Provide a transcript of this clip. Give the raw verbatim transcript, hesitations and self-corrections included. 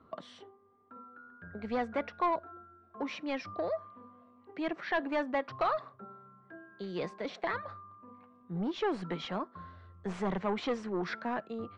Gwiazdeczko uśmieszku? Pierwsza gwiazdeczko? Jesteś tam? Misio Zbysio zerwał się z łóżka i